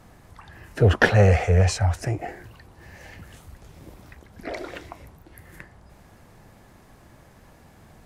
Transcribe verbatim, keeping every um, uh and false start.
Feels clear here, so I think